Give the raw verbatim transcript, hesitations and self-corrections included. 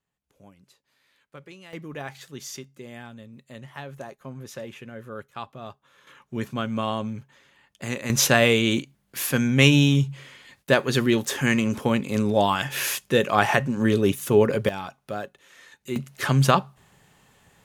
point. But being able to actually sit down and, and have that conversation over a cuppa with my mum and, and say, for me, that was a real turning point in life that I hadn't really thought about, but it comes up